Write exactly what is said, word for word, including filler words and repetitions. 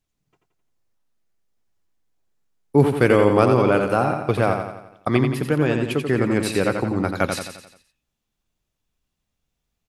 Uf, pero mano, la verdad, o sea, a mí siempre me habían dicho que la universidad era como una cárcel.